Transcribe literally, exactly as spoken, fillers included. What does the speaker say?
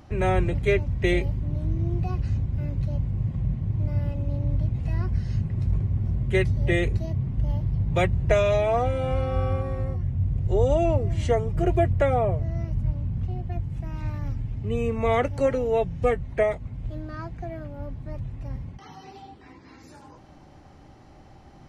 ನಾನು ಕೆಟ್ಟೆ ಕೆಟ್ಟೆ ಭಟ್ಟ ಓ ಶಂಕರ್ ಭಟ್ಟ ನೀ ಮಾಡ್ಕೊಡು ಒಬ್ಬಟ್ಟ